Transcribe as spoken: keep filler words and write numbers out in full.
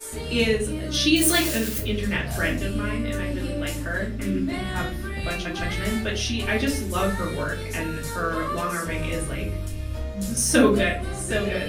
is she's like an internet friend of mine, and I really like her, and we have a bunch of judgment, but she, I just love her work, and her long arming is like so good, so good.